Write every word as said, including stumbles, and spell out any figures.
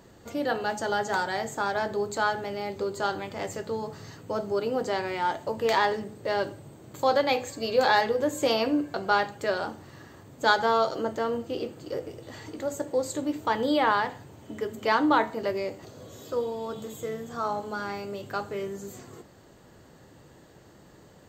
ही लंबा चला जा रहा है सारा, दो चार मिनट दो चार मिनट ऐसे तो बहुत बोरिंग हो जाएगा यार। Okay, I for the next video I do the same, but ज़्यादा मतलब कि it it was suppose to be funny यार, ज्ञान बांटने लगे। So this is how my makeup is.